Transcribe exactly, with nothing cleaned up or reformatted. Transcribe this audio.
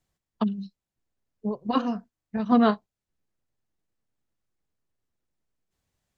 嗯，我哇，然后呢？